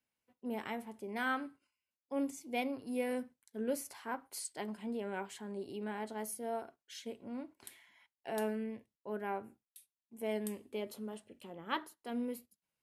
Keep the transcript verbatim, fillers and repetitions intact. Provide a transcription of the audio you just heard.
mir einfach den Namen. Und wenn ihr Lust habt, dann könnt ihr mir auch schon die E-Mail-Adresse schicken. Ähm, oder wenn der zum Beispiel keine hat, dann müsst